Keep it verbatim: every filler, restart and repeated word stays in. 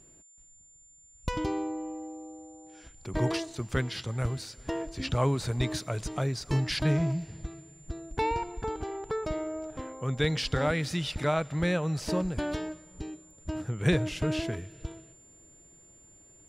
Du guckst zum Fenster hinaus, siehst draußen nix als Eis und Schnee. Und denkst dreißig Grad mehr und Sonne, wär schon schön.